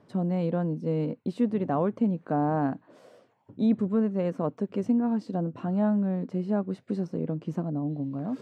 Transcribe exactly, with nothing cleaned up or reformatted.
전에 이런 이제 이슈들이 나올 테니까 이 부분에 대해서 어떻게 생각하시라는 방향을 제시하고 싶으셔서 이런 기사가 나온 건가요?